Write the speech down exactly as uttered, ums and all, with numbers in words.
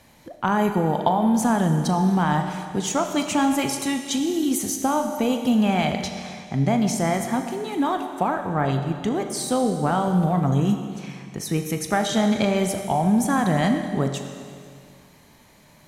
아이고, 엄살은 정말, which roughly translates to, geez, stop faking it. And then he says, how can you not fart right? You do it so well normally. This week's expression is 엄살은, which